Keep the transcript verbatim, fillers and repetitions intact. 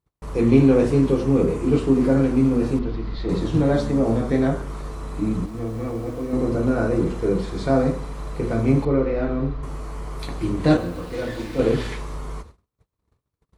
en mil novecientos nueve y los publicaron en mil novecientos dieciséis. Es una lástima, una pena, y no, no, no he podido contar nada de ellos, pero se sabe que también colorearon, pintaron, porque eran pintores,